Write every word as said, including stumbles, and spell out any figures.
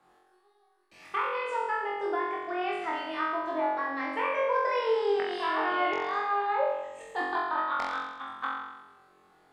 Hai guys, welcome back to Bucket List. Hari ini aku kedatangan Feby Putri. Hai.